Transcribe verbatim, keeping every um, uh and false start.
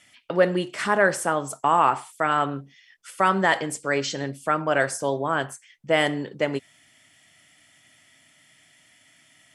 When we cut ourselves off from, from that inspiration and from what our soul wants, then, then we